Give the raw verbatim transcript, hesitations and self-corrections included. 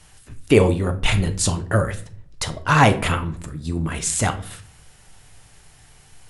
Fulfill your penance on earth till I come for you myself.